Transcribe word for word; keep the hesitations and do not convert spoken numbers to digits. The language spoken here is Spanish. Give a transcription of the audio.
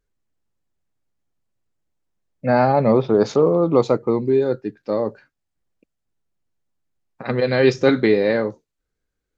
Nada, no, eso lo sacó de un video de TikTok. También he visto el video.